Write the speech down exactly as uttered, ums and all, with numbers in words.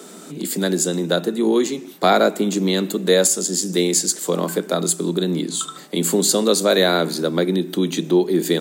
e finalizando em data de hoje, para atendimento dessas residências que foram afetadas pelo granizo. Em função das variáveis e da magnitude do evento